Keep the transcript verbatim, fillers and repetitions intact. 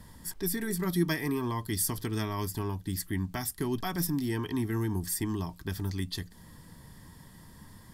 This video is brought to you by AnyUnlock, a software that allows you to unlock the screen passcode, bypass M D M, and even remove SIM lock. Definitely check